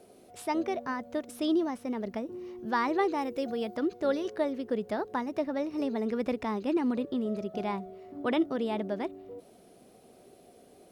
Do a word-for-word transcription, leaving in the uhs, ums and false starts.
சங்கர் ஆத்தூர் சீனிவாசன் அவர்கள் வாழ்வாதாரத்தை உயர்த்தும் தொழில் கல்வி குறித்த பல தகவல்களை வழங்குவதற்காக நம்முடன் இணைந்திருக்கிறார். உடன் உரையாடுபவர்